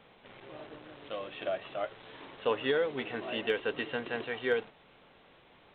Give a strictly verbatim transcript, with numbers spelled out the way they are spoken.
So should I start? So here we can see there's a distance sensor here.